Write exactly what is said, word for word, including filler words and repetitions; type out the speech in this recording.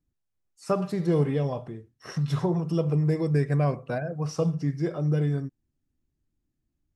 सब चीजें हो रही है वहां पे। जो मतलब बंदे को देखना होता है वो सब चीजें अंदर ही अंदर।